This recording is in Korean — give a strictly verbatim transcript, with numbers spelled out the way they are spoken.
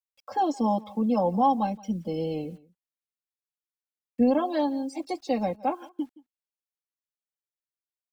테크여서 돈이 어마어마할 텐데. 그러면 셋째 주에 갈까?